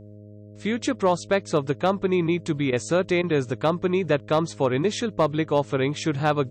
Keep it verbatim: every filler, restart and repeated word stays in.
Future prospects of the company need to be ascertained, as the company that comes for initial public offering should have a